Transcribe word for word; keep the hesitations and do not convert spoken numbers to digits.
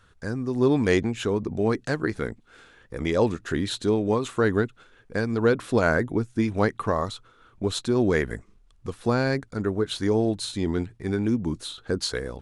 And the little maiden showed the boy everything, and the elder tree still was fragrant, and the red flag with the white cross was still waving, the flag under which the old seamen in the new booths had sailed.